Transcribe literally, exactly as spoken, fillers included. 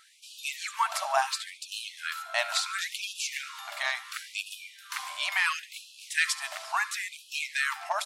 You want to last your team, and as soon as you can, okay, emailed, texted, printed, their personal